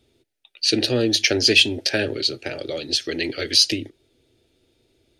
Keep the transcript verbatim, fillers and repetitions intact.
Sometimes transition towers are power lines running over steep.